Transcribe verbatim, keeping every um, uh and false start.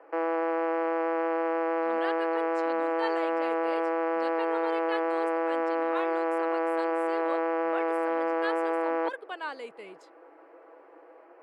हमरा तखन छगुन्ता लागि जाइत अछि जखन हमर एकटा दोस्त अनचिन्हार लोकसभक सङ्ग सेहो बड्ड सहजतासँ सम्पर्क बना लैत अछि।